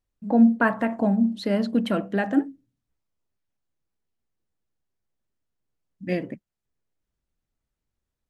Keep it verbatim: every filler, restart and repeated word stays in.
con patacón. ¿Se ha escuchado el plátano? Verde.